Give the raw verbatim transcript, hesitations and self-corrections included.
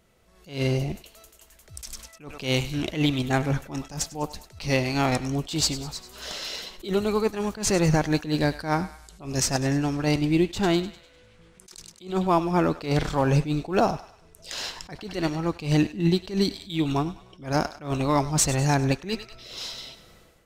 eh, lo que es eliminar las cuentas bot, que deben haber muchísimas. Y lo único que tenemos que hacer es darle clic acá donde sale el nombre de Nibiru Chain y nos vamos a lo que es roles vinculados. Aquí tenemos lo que es el Likely Human, ¿verdad? Lo único que vamos a hacer es darle clic